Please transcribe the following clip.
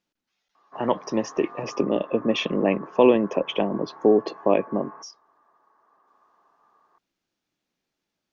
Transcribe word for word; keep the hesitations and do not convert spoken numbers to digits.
An optimistic estimate of mission length following touchdown was four to five months.